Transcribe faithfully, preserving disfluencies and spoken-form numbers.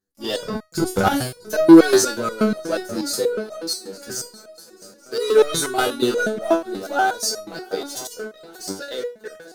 Yeah, I, February is like one of my like least favorite months because it always reminds me of like walking class and my face just hurting.